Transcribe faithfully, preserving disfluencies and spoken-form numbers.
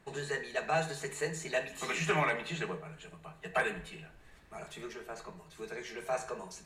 Deux amis, la base de cette scène, c'est l'amitié. Oh, bah justement, l'amitié, je la vois pas, là, je la vois pas. Il n'y a pas d'amitié, là. Alors, tu veux que je le fasse comment? Tu voudrais que je le fasse comment?